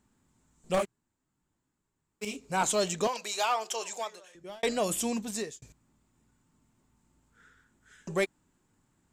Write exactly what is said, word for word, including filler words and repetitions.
No, now, sir, you're gonna be. I don't told you. You want to. You already know. Assume the position. Break.